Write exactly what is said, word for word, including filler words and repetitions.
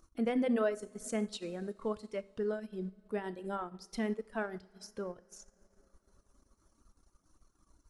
And then the noise of the sentry on the quarter-deck below him, grounding arms, turned the current of his thoughts.